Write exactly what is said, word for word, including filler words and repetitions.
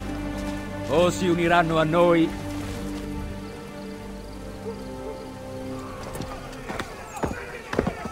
O si uniranno a noi,